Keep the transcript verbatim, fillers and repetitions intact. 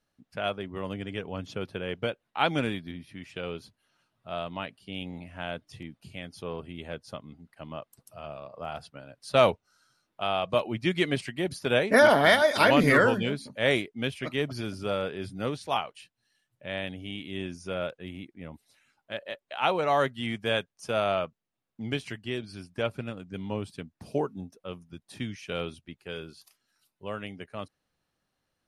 sadly, we're only going to get one show today, but I'm going to do two shows. Uh, Mike King had to cancel. He had something come up uh, last minute. So, uh, but we do get Mister Gibbs today. Yeah, I, I'm here. News. Hey, Mister Gibbs is uh, is no slouch, and he is. Uh, he, you know, I, I would argue that uh, Mister Gibbs is definitely the most important of the two shows because learning the concept